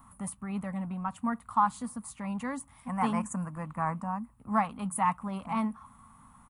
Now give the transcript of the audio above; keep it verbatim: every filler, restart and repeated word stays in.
this breed. They're going to be much more cautious of strangers. And that they, makes them the good guard dog? Right, exactly. Okay. And